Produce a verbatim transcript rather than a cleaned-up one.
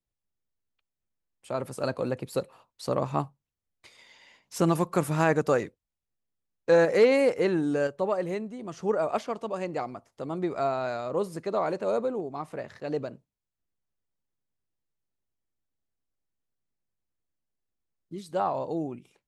مش عارف اسالك اقول لك ايه بصراحه بصراحه. استنى افكر في حاجه طيب. آه ايه الطبق الهندي مشهور او اشهر طبق هندي عامه؟ تمام، بيبقى رز كده وعليه توابل ومعاه فراخ غالبا. ماليش دعوه اقول.